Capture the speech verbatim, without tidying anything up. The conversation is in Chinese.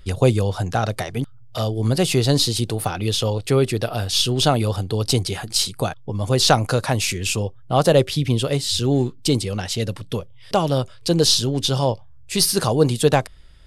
也会有很大的改变。呃，我们在学生时期读法律的时候，就会觉得呃，实务上有很多见解很奇怪，我们会上课看学说，然后再来批评说，哎，实务见解有哪些的不对。到了真的实务之后，去思考问题最大